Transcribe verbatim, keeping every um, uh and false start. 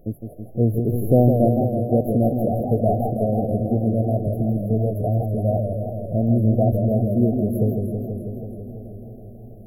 This is the song that is getting up after that, and giving them up to the after that, and using that to feel the